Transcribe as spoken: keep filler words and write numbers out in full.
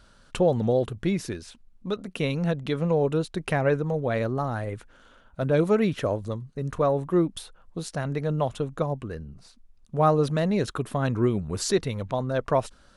torn them all to pieces, but the king had given orders to carry them away alive, and over each of them, in twelve groups, was standing a knot of goblins, while as many as could find room were sitting upon their prostrate.